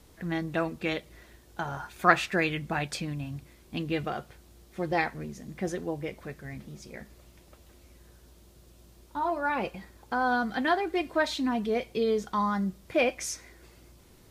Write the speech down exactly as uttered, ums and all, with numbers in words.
And then don't get uh, frustrated by tuning and give up for that reason, because it will get quicker and easier. All right. Um, another big question I get is on picks.